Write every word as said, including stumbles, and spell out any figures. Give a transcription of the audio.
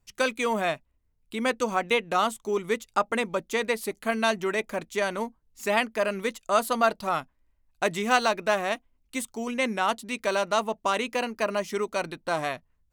ਮੁਸ਼ਕਲ ਕਿਉਂ ਹੈ ਕਿ ਮੈਂ ਤੁਹਾਡੇ ਡਾਂਸ ਸਕੂਲ ਵਿੱਚ ਆਪਣੇ ਬੱਚੇ ਦੇ ਸਿੱਖਣ ਨਾਲ ਜੁੜੇ ਖ਼ਰਚਿਆਂ ਨੂੰ ਸਹਿਣ ਕਰਨ ਵਿੱਚ ਅਸਮਰੱਥ ਹਾਂ? ਅਜਿਹਾ ਲੱਗਦਾ ਹੈ ਕਿ ਸਕੂਲ ਨੇ ਨਾਚ ਦੀ ਕਲਾ ਦਾ ਵਪਾਰੀਕਰਨ ਕਰਨਾ ਸ਼ੁਰੂ ਕਰ ਦਿੱਤਾ ਹੈ।